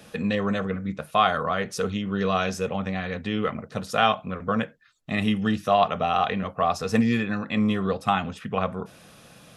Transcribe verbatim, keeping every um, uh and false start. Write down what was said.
and they were never going to beat the fire, right? So he realized that the only thing I got to do, I'm going to cut this out, I'm going to burn it. And he rethought about, you know, process, and he did it in, in near real time, which people have